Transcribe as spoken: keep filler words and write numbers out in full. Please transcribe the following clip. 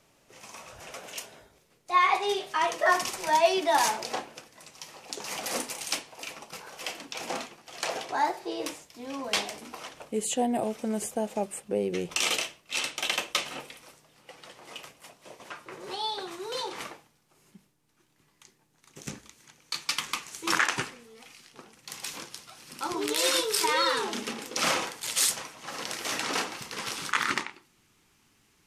Daddy, I got Play-Doh. What he's doing? He's trying to open the stuff up for baby. Me, me. Oh, me, me.